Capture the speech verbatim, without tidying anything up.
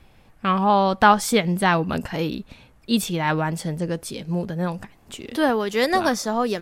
然后到现在我们可以一起来完成这个节目的那种感觉。对，我觉得那个时候也